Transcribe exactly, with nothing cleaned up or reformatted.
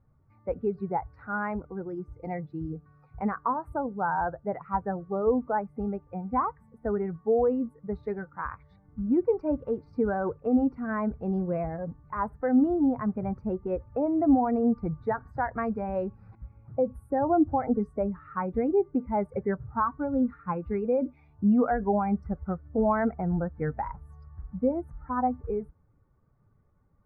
that gives you that time release energy. And I also love that it has a low glycemic index, so it avoids the sugar crash. You can take H two O anytime, anywhere. As for me, I'm going to take it in the morning to jumpstart my day. It's so important to stay hydrated because if you're properly hydrated, you are going to perform and look your best. This product is